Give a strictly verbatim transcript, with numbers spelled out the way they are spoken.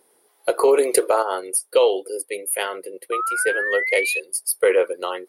According to Barnes, gold has been found in twenty-seven locations spread over nine